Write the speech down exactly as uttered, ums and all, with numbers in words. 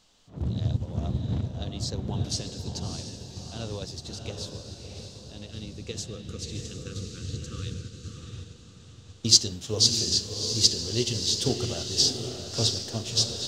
Yeah, well, um, only so one percent of the time, and otherwise it's just guesswork. And only the guesswork costs you ten thousand pounds a time. Eastern philosophies, Eastern religions talk about this cosmic consciousness.